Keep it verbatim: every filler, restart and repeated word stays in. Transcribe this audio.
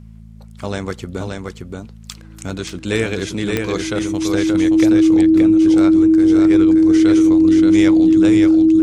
Alleen wat je bent. Alleen wat je bent. Ja, dus het leren ja, dus is niet een proces van steeds meer kennis opdoen. Het is eigenlijk eerder een proces van meer ontleren.